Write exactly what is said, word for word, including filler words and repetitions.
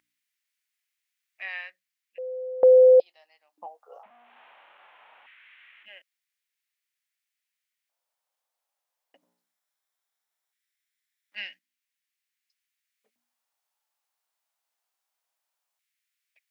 呃，的那种风格。嗯。嗯。